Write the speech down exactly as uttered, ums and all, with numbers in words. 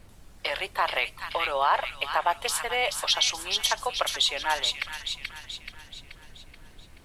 Herritarrek, oro har, eta batez ere osasungintzako profesionalek.